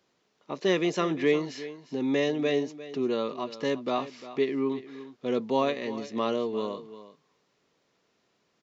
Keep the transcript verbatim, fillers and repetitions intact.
After having some drinks, the man went to the upstairs bath bedroom where the boy and his mother were.